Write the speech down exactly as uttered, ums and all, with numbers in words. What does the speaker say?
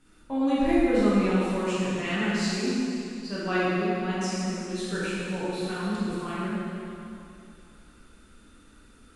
Only papers on the unfortunate man, I see, said Lightwood, glancing from the description of what was found to the finder.